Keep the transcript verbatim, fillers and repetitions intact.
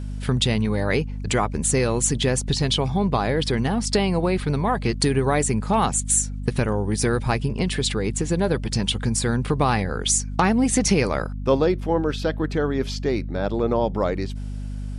From January, the drop in sales suggests potential home buyers are now staying away from the market due to rising costs. The Federal Reserve hiking interest rates is another potential concern for buyers. I'm Lisa Taylor. The late former Secretary of State, Madeleine Albright, is